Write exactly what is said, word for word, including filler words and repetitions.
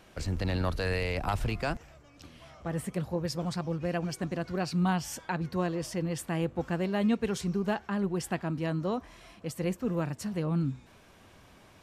presente en el norte de África. Parece que el jueves vamos a volver a unas temperaturas más habituales en esta época del año, pero sin duda algo está cambiando. Esther Aizpuru, arratsaldeon.